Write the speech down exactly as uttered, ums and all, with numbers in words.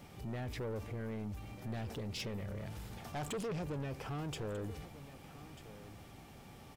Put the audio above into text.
natural appearing neck and chin area. After they have the neck contoured,